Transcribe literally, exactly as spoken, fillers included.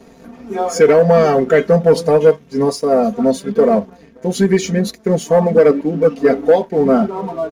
será uma, um cartão postal de nossa, do nosso litoral. Então, são investimentos que transformam Guaratuba, que acoplam na,